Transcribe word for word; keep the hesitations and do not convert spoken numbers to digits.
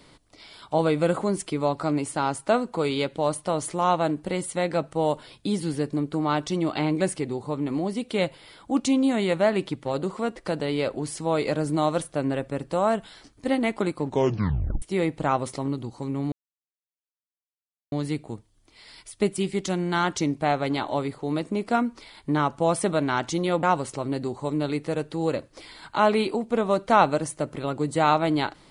Ovaj vrhunski vokalni sastav, koji je postao slavan pre svega po izuzetnom tumačenju engleske duhovne muzike, učinio je veliki poduhvat kada je u svoj raznovrstan repertoar pre nekoliko godina uvestio i pravoslavnu duhovnu muziku. Specifičan način pevanja ovih umetnika na poseban način je pravoslavne duhovne literature, ali upravo ta vrsta prilagođavanja